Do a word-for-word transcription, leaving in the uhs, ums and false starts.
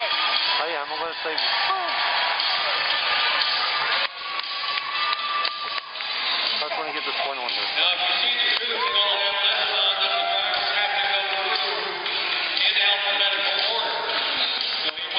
Ayan, mukha sa time. That's when you get this point on this.